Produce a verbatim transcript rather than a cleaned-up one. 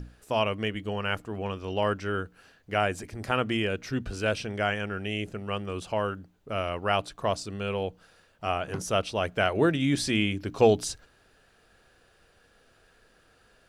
thought of maybe going after one of the larger guys that can kind of be a true possession guy underneath and run those hard uh, routes across the middle uh, and such like that. Where do you see the Colts